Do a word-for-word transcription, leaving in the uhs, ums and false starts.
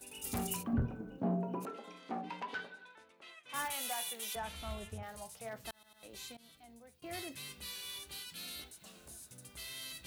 Hi, I'm Doctor Giacomo with the Animal Care Foundation, and we're here to